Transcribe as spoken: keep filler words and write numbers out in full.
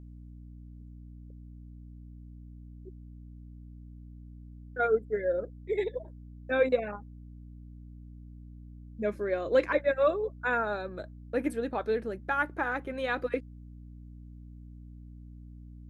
So true. Oh yeah. No, for real. Like I know, um, like it's really popular to like backpack in the Appalachian